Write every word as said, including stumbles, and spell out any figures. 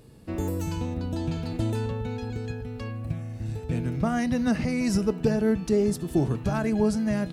In her mind, in the haze of the better days, before her body was an ad